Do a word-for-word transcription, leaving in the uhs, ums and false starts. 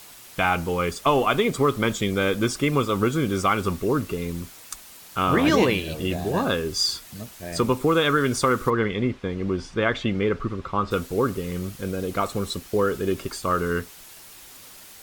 bad boys. Oh, I think it's worth mentioning that this game was originally designed as a board game. Um, really? It that. was. Okay. So before they ever even started programming anything, it was they actually made a proof of concept board game, and then it got so much support. They did Kickstarter.